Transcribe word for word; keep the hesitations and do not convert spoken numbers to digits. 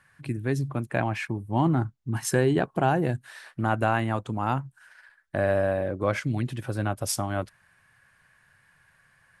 que de vez em quando cai uma chuvona, mas é ir à praia, nadar em alto mar. É, eu gosto muito de fazer natação em alto